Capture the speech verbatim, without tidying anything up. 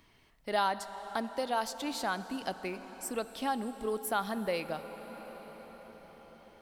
ਰਾਜ ਅੰਤਰਰਾਸ਼ਟਰੀ ਸ਼ਾਂਤੀ ਅਤੇ ਸੁਰੱਖਿਆ ਨੂੰ ਪ੍ਰੋਤਸਾਹਨ ਦਏਗਾ।